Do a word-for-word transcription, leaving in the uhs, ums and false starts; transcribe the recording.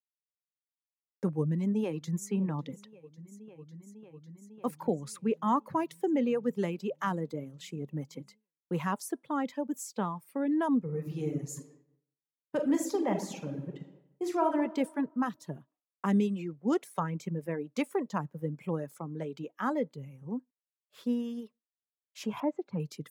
The woman in the agency nodded. Of course, we are quite familiar with Lady Allerdale, she admitted. We have supplied her with staff for a number of years. But Mister Lestrade is rather a different matter. I mean, you would find him a very different type of employer from Lady Allerdale. He... She hesitated